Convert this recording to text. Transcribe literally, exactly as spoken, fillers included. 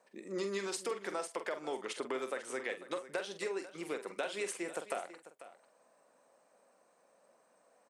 Не, не настолько нас пока много, чтобы это так загадить. Но даже дело не в этом. Даже если это так,